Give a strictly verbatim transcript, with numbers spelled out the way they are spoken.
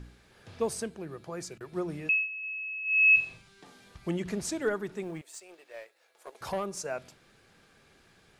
they'll simply replace it. It really is. When you consider everything we've seen today, from concept